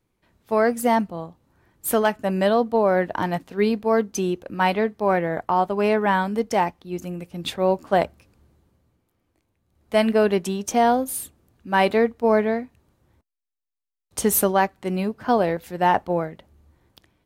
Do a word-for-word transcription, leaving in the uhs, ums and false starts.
For example, select the middle board on a three board deep mitered border all the way around the deck using the Control click. Then go to Details, Mitered Border, to select the new color for that board.